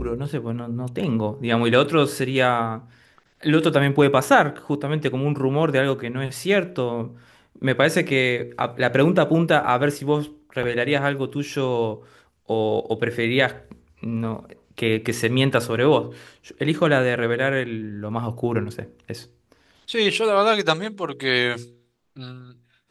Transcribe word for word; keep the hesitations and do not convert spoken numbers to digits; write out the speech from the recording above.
no sé, pues no, no tengo, digamos, y lo otro sería, lo otro también puede pasar, justamente como un rumor de algo que no es cierto. Me parece que a- la pregunta apunta a ver si vos revelarías algo tuyo o, o preferirías no, que, que se mienta sobre vos. Yo elijo la de revelar el- lo más oscuro, no sé, eso. Sí, yo la verdad que también porque...